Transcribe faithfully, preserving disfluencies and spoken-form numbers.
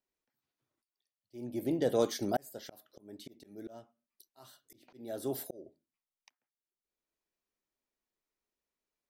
Den Gewinn der deutschen Meisterschaft kommentierte Müller: „Ach, ich bin ja so froh.